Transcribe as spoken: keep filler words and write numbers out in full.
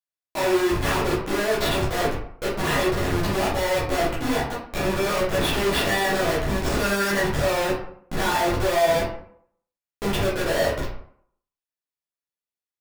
Interpret it.